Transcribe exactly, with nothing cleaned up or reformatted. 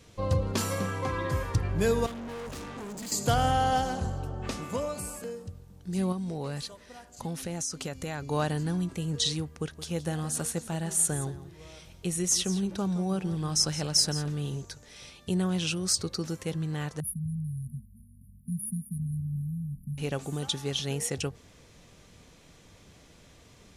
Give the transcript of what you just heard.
Meu amor, onde está você? Meu amor, confesso que até agora não entendi o porquê da nossa separação. Existe muito amor no nosso relacionamento e não é justo tudo terminar da ter alguma divergência de opinião.